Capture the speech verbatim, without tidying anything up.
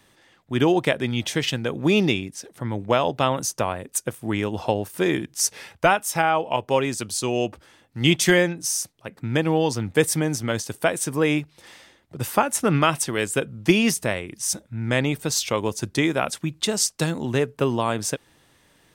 we'd all get the nutrition that we need from a well-balanced diet of real whole foods. That's how our bodies absorb nutrients like minerals and vitamins most effectively. But the fact of the matter is that these days, many of us struggle to do that. We just don't live the lives that